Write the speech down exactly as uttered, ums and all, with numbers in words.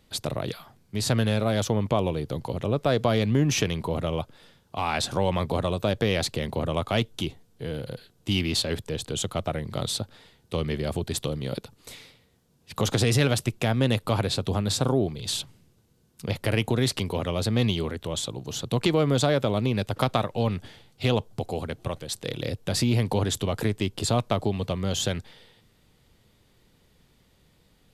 sitä rajaa. Missä menee raja Suomen Palloliiton kohdalla tai Bayern Münchenin kohdalla, A S Rooman kohdalla tai P S G:n kohdalla, kaikki ö, tiiviissä yhteistyössä Qatarin kanssa toimivia futistoimijoita. Koska se ei selvästikään mene kahdessa tuhannessa ruumiissa. Ehkä Riku Riskin kohdalla se meni juuri tuossa luvussa. Toki voi myös ajatella niin, että Qatar on helppo kohde protesteille, että siihen kohdistuva kritiikki saattaa kummuta myös sen